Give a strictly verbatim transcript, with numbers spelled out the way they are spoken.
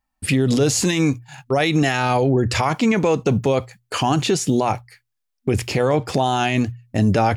If you're listening right now, we're talking about the book Conscious Luck with Carol Klein and Doctor